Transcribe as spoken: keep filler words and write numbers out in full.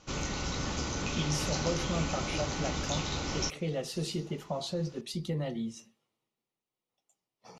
Ils sont rejoints par Jacques Lacan et créent la Société française de psychanalyse.